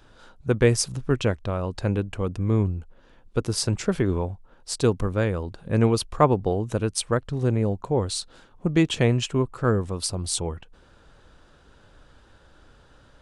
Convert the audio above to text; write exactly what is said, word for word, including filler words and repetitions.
The base of the projectile tended toward the moon, but the centrifugal still prevailed, and it was probable that its rectilineal course would be changed to a curve of some sort.